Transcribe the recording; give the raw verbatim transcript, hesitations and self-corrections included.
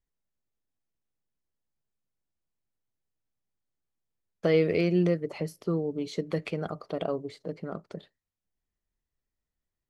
طيب ايه اللي بتحسه بيشدك هنا اكتر او بيشدك هنا اكتر؟